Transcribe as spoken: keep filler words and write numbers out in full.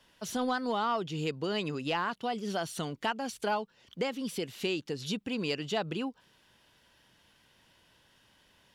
A atualização anual de rebanho e a atualização cadastral devem ser feitas de primeiro de abril